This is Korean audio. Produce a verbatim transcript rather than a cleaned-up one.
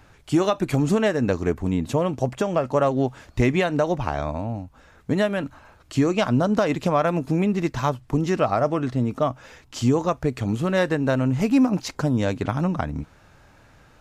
기억 앞에 겸손해야 된다 그래 본인. 저는 법정 갈 거라고 대비한다고 봐요. 왜냐하면 기억이 안 난다 이렇게 말하면 국민들이 다 본질을 알아버릴 테니까 기억 앞에 겸손해야 된다는 해기망측한 이야기를 하는 거 아닙니까?